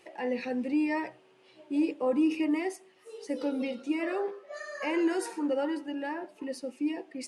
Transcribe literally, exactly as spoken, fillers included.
Alejandría y Orígenes se convirtieron en los fundadores de la filosofía cristiana.